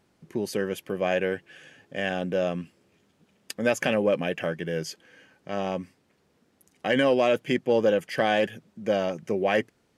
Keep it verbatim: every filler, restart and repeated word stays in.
pool service provider, and um, and that's kind of what my target is. Um, I know a lot of people that have tried the the wipe